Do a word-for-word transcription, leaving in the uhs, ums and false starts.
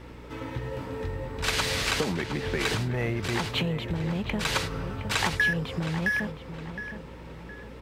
Don't make me say it. Maybe. I've changed my makeup. I've changed my makeup.